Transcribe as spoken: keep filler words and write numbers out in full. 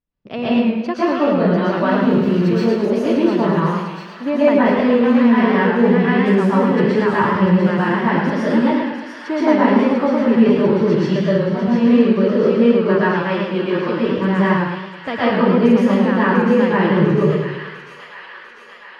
Em chắc không cần nói quá nhiều thì người chơi cũng sẽ biết vào nó. Viên bài tên năm hai lá gồm hai đến sáu người chơi tạo thành một ván bài hấp dẫn nhất. Chơi bài nên không phân biệt độ tuổi, chỉ cần có đam mê với tựa game và bảng này đều đều có thể tham gia. Tại cổng game sáu tám game bài đổi thưởng.